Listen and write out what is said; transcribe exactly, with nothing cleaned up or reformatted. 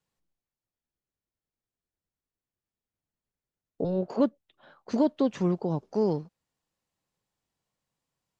어, 그것, 그것도 좋을 것 같고,